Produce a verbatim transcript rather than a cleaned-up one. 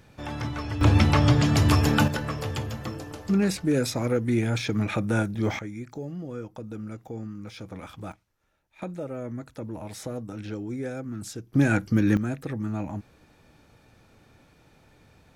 من اس بي اس عربي هاشم الحداد يحييكم ويقدم لكم نشرة الأخبار. حذر مكتب الأرصاد الجوية من ستمائة ملم من الأمطار